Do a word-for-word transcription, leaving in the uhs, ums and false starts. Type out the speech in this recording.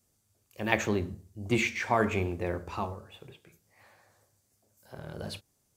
and actually discharging their power, so to speak. Uh, that's